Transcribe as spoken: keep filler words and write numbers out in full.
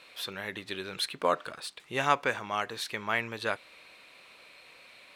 सुना है DJ rhythms की पॉडकास्ट। यहाँ पे हम आर्टिस्ट के माइंड में जा